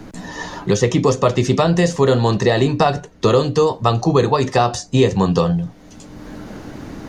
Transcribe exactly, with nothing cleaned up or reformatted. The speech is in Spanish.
Los equipos participantes fueron Montreal Impact, Toronto, Vancouver Whitecaps y Edmonton.